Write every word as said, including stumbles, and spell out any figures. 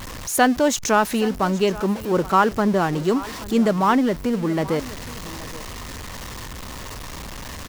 சந்தோஷ் டிராபியில் பங்கேற்கும் ஒரு கால்பந்து அணியும் இந்த மாநிலத்தில் உள்ளது.